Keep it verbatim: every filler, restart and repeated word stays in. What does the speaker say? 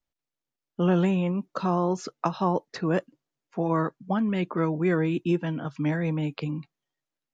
Lilene calls a halt to it, for "one may grow weary even of merrymaking".